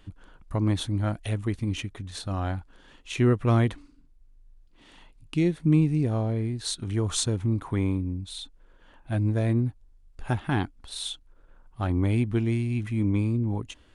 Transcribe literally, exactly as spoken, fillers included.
promising her everything she could desire. She replied, "Give me the eyes of your seven queens, and then, perhaps, I may believe you mean what